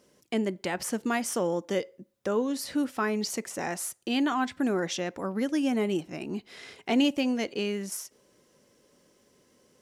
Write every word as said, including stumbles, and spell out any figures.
in the depths of my soul that those who find success in entrepreneurship, or really in anything, anything that is